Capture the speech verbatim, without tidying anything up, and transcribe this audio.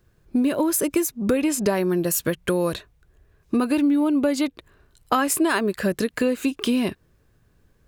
مےٚ اوس أکس بٔڑس ڈایمنڈس پیٹھ ٹور مگر میون بجٹ آسہ نہٕ امہ خٲطرٕ کٲفی کینٛہہ۔